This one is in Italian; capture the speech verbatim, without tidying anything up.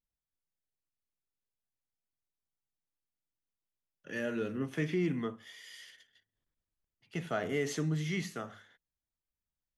E allora, non fai film? Che fai? Eh, sei un musicista?